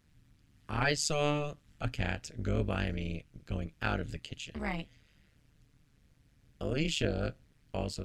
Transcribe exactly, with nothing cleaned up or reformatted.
I saw a cat go by me going out of the kitchen. Right. Alicia also